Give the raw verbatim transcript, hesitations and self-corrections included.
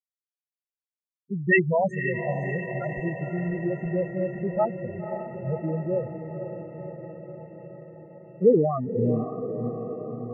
This is Dave Moss again, and I'm pleased to bring you the Open Deck Fantasy Podcast. I hope you enjoy it. Here we are.